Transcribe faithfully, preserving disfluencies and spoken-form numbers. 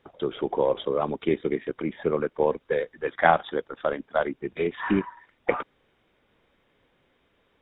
il suo corso, avevamo chiesto che si aprissero le porte del carcere per far entrare i tedeschi, e